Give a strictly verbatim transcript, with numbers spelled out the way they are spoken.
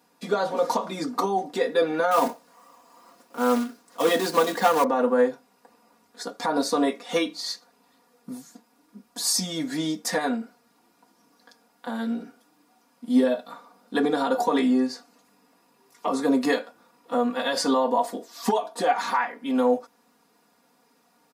If you guys want to cop these, go get them now. Um, oh yeah, this is my new camera, by the way. It's a Panasonic H C V ten. And yeah, let me know how the quality is. I was gonna get um, an S L R, but I thought, fuck that hype, you know.